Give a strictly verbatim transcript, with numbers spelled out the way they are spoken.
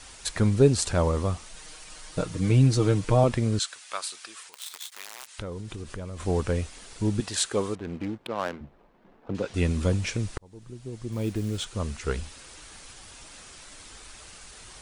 He is convinced, however, that the means of imparting this capacity for sustaining tone to the pianoforte will be discovered in due time, and that the invention probably will be made in this country.